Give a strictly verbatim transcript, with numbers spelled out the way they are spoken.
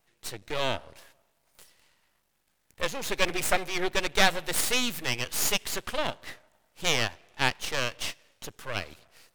to God. There's also going to be some of you who are going to gather this evening at six o'clock here at church to pray.